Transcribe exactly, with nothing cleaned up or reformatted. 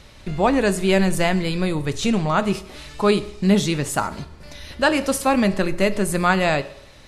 Bolje razvijene zemlje imaju većinu mladih koji ne žive sami. Da li je to stvar mentaliteta zemalja